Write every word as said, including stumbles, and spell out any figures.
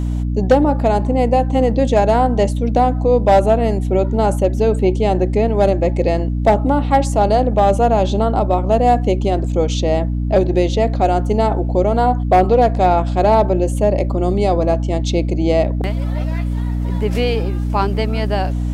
Di dema karantinayê de tenê du caran destûr dan ku bazarên firotina sebze û fêkiyan dikin werin vekirin. Fatma heşt sal e li bazara jinan a Baxlerê fêkiyan difroşe. Ew dibêje karantîna û korona bandoreka xerab li ser ekonomiya welatiyan çêkiriye. Divê pandemiyada